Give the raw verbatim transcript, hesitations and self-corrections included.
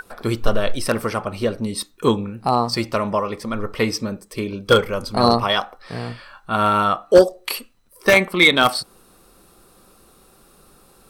Då hittade, istället för att köpa en helt ny ugn ah. så hittade de bara liksom en replacement till dörren som ah. hade pajat. Yeah. Uh, och thankfully enough